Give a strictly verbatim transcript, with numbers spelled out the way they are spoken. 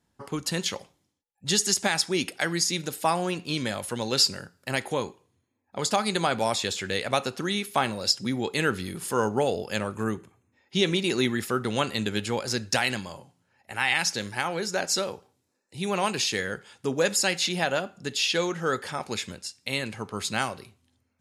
potential. Just this past week, I received the following email from a listener, and I quote, "I was talking to my boss yesterday about the three finalists we will interview for a role in our group. He immediately referred to one individual as a dynamo, and I asked him, how is that so? He went on to share the website she had up that showed her accomplishments and her personality.